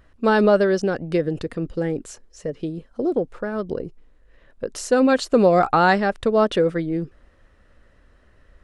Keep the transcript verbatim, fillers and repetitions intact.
"My mother is not given to complaints," said he, a little proudly, "but so much the more I have to watch over you."